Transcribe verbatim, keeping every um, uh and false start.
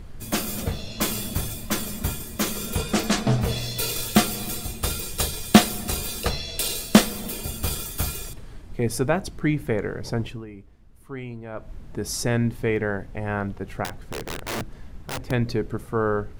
Okay, so that's pre-fader, essentially freeing up the send fader and the track fader. I tend to prefer